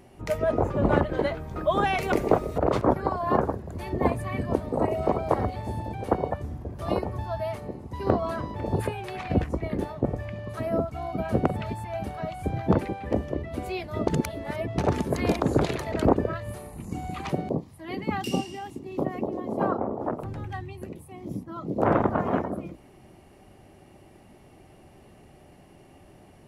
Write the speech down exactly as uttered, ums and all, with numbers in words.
頑張ってつながるので応援よ。今日は年内最後のお買い物動画です。ということで今日はにせんにじゅういちねんのおはよう動画再生回数いちいのみんなへ出演していただきます。それでは登場していただきましょう。園田瑞希選手と